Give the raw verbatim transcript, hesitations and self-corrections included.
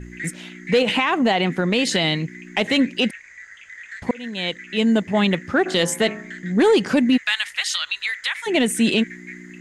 They have that information. I think it's putting it in the point of purchase that really could be beneficial. I mean, you're definitely going to see